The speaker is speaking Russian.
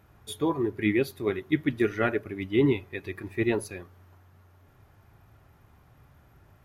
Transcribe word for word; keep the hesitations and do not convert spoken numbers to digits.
Стороны приветствовали и поддержали проведение этой Конференции.